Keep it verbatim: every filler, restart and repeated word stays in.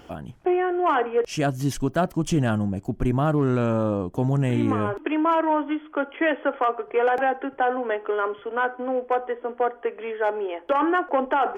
ani? Pe ianuarie. Și ați discutat cu cine anume? Cu primarul uh, comunei? Primar. Primarul a zis că ce să facă, că el are atâta lume. Când l-am sunat, nu poate să-mi poarte grija mie. Doamna contabil